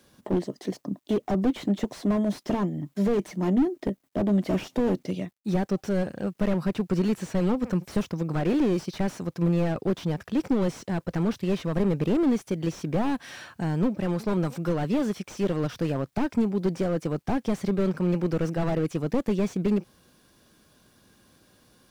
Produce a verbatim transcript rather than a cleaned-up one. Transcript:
пользовательском. И обычно человеку самому странно в эти моменты подумать, а что это я? Я тут э, прям хочу поделиться своим опытом. Все, что вы говорили, сейчас вот мне очень откликнулось, потому что я еще во время беременности для себя, э, ну, прям условно в голове зафиксировала, что я вот так не буду делать, и вот так я с ребенком не буду разговаривать, и вот это я себе не